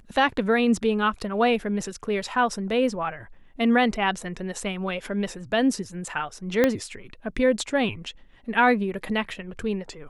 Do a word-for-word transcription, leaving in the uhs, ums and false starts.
The fact of Rains being often away from Missus Clear's house in Bayswater, and Wrent absent in the same way from Missus Bensusan's house in Jersey Street, appeared strange, and argued a connection between the two.